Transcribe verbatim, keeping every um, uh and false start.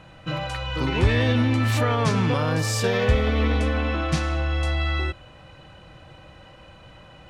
The wind from my sail.